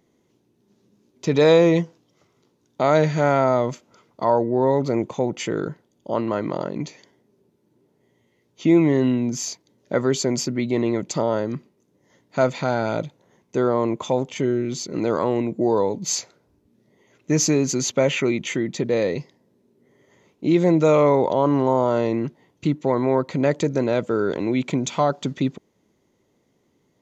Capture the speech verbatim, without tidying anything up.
Today, I have our world and culture on my mind. Humans, ever since the beginning of time, have had their own cultures and their own worlds. This is especially true today. Even though online people are more connected than ever and we can talk to people